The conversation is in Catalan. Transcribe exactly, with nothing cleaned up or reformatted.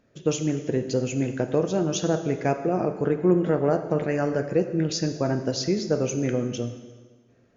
dos mil tretze dos mil catorze no serà aplicable el currículum regulat pel Reial Decret mil cent quaranta-sis de dos mil onze.